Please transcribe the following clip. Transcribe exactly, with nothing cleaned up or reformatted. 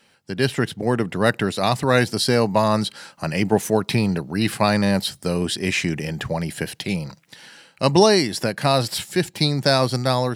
The district's board of directors authorized the sale of bonds on April fourteenth to refinance those issued in twenty fifteen. A blaze that caused fifteen thousand dollars